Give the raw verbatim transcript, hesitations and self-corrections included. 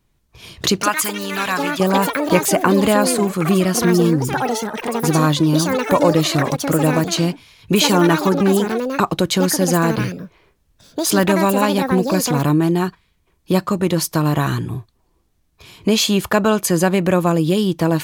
Při placení Nora viděla, jak se Andreasův výraz mění. Zvážněl, poodešel od prodavače, vyšel na chodník a otočil se zády. Sledovala, jak mu klesla ramena, jako by dostala ránu. Než jí v kabelce zavibroval její telefon,